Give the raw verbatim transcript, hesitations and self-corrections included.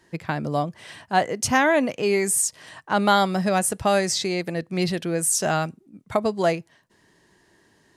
who came along. Uh, Taryn is a mum who I suppose she even admitted was uh, probably